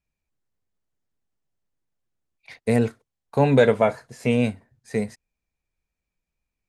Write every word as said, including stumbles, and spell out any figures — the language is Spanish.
El Cumberbatch, sí, sí, sí.